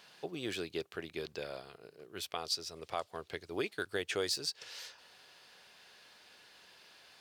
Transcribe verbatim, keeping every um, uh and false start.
We usually get pretty good uh, responses on the popcorn pick of the week, or great choices.